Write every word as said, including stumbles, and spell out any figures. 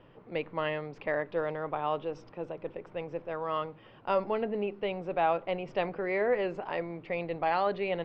make Mayim's character a neurobiologist because I could fix things if they're wrong. Um, one of the neat things about any STEM career is I'm trained in biology and